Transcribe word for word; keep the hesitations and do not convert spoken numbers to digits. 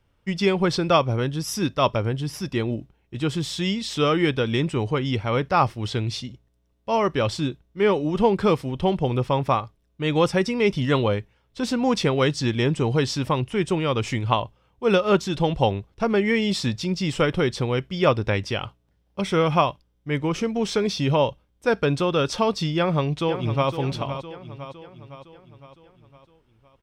区间会升到 百分之四 到 百分之四点五， 也就是十一、十二月的联准会议还会大幅升息。鲍尔表示，没有无痛克服通膨的方法。美国财经媒体认为，这是目前为止联准会释放最重要的讯号。为了遏制通膨，他们愿意使经济衰退成为必要的代价。二十二号，美国宣布升息后，在本周的超级央行周引发风潮。